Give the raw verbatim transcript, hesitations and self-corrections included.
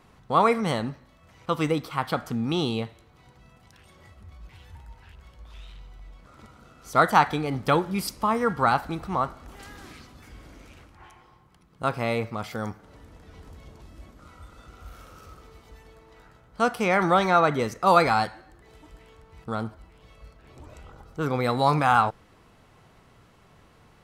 One away from him. Hopefully they catch up to me. Start attacking, and don't use Fire Breath. I mean, come on. Okay, Mushroom. Okay, I'm running out of ideas. Oh, I got it. Run. This is gonna be a long battle.